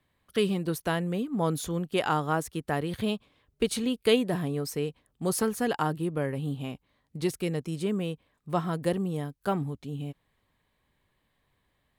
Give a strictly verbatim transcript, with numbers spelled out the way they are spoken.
قی ہندوستان میں مانسون کے آغاز کی تاریخیں پچھلی کئی دہائیوں سے مسلسل آگے بڑھ رہی ہیں جس کے نتیجے میں وہاں گرمیاں کم ہوتی ہیں۔